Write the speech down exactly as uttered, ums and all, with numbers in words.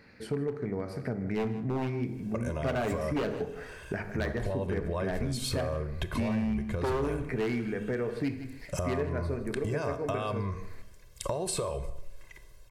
Eso es lo que lo hace también muy, muy paradisíaco. Las playas súper claritas y todo increíble. Pero sí, tienes razón. Yo creo que esa conversación... Also,